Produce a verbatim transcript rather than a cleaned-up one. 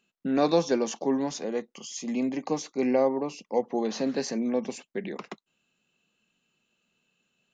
Nodos de los culmos erectos, cilíndricos, glabros o pubescentes en el nodo superior.